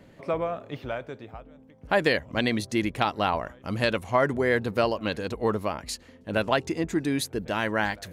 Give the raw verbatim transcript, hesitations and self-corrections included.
Hi there, my name is Didi Kotlauer. I'm head of hardware development at Ortovox, and I'd like to introduce the Diract